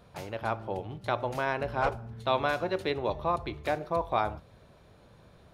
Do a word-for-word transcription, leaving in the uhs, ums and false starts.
ไอ้นะครับผมกลับออกมานะครับต่อมาก็จะเป็นหัวข้อปิดกั้นข้อความ